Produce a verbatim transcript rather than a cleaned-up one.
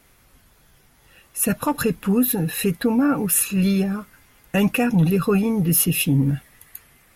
Sa propre épouse, Fetuma Ousliha, incarne l'héroïne de ses films.